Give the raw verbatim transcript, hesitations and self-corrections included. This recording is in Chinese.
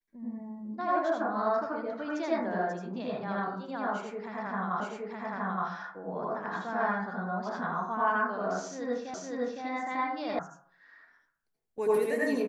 嗯，那有什么特别推荐的景点要一定要去看看吗？去看看吗？我打算可能我想要花个四天四天三夜。我觉得你